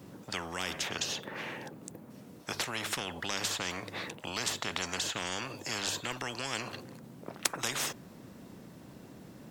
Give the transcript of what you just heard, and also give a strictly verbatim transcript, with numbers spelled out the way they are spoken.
the righteous. The threefold blessing listed in the psalm is, number one, they